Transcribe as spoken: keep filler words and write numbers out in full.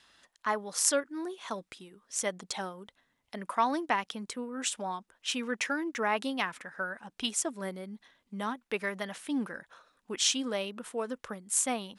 "I will certainly help you," said the toad, and crawling back into her swamp, she returned dragging after her a piece of linen not bigger than a finger, which she laid before the prince, saying,